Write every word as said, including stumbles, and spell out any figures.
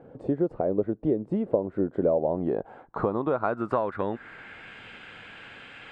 其实采用的是电击方式治疗网瘾，可能对孩子造成